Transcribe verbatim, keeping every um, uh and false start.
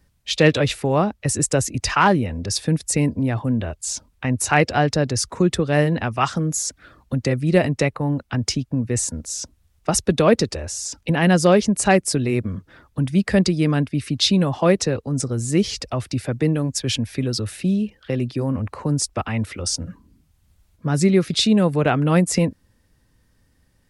Stellt euch vor, es ist das Italien des fünfzehnten Jahrhunderts, ein Zeitalter des kulturellen Erwachens und der Wiederentdeckung antiken Wissens. Was bedeutet es, in einer solchen Zeit zu leben, und wie könnte jemand wie Ficino heute unsere Sicht auf die Verbindung zwischen Philosophie, Religion und Kunst beeinflussen? Marsilio Ficino wurde am neunzehnten